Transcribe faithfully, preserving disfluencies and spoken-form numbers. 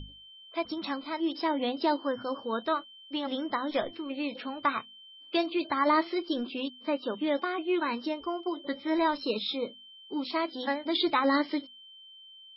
他经常参与校园教会和活动，并领导者驻日崇拜。根据达拉斯警局在九月八日晚间公布的资料显示，误杀吉恩的是达拉斯